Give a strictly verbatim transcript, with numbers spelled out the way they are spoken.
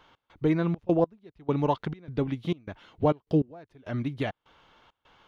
بين المفوضية والمراقبين الدوليين والقوات الأمنية.